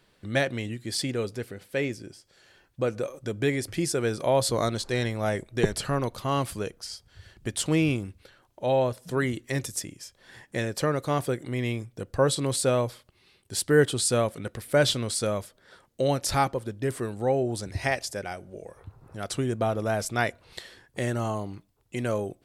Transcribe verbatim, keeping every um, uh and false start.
met me, you can see those different phases. But the the biggest piece of it is also understanding like the internal conflicts between all three entities. And internal conflict meaning the personal self, the spiritual self, and the professional self on top of the different roles and hats that I wore. You know, I tweeted about it last night. And, um, you know,